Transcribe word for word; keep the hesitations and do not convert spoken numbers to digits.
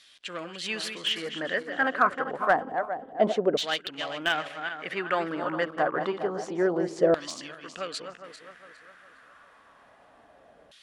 Jerome was useful, she admitted, and a comfortable friend, and she would have liked him well enough if he would only omit that ridiculous yearly ceremony of proposal.